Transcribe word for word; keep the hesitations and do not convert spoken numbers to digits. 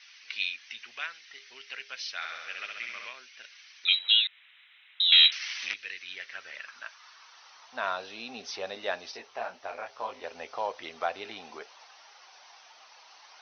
Chi, titubante, oltrepassava per la prima volta Libreria Caverna. Nasi inizia negli anni settanta a raccoglierne copie in varie lingue.